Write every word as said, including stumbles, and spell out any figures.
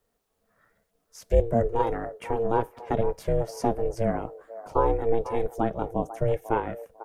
Speedbird Niner, turn left heading two seven zero, climb and maintain flight level three five.